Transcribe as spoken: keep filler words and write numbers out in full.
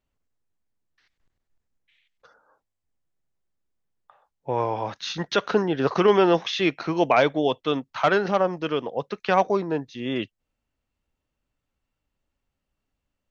와, 진짜 큰일이다. 그러면 혹시 그거 말고 어떤 다른 사람들은 어떻게 하고 있는지,